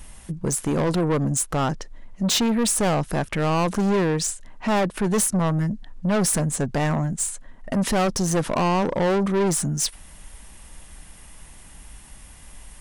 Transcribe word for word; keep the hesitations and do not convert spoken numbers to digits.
was the older woman's thought, and she herself, after all the years, had for this moment no sense of balance, and felt as if all old reasons